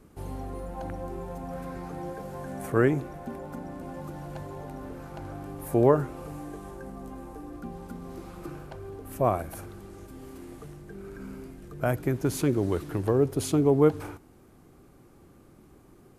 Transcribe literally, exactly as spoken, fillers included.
three, four, five. Back into single whip, convert it to single whip.